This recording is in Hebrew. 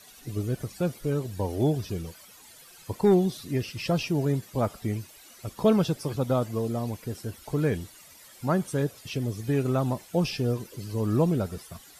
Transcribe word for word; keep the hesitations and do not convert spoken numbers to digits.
ובבית הספר ברור שלא. בקורס יש שישה שיעורים פרקטיים על כל מה שצריך לדעת בעולם הכסף, כולל מיינדסט שמסביר למה עושר זו לא מילה גסה.